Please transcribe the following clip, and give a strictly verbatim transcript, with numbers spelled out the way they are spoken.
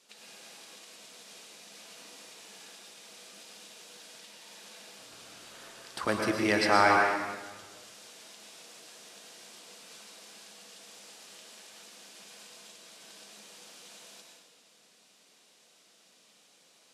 twenty P S I.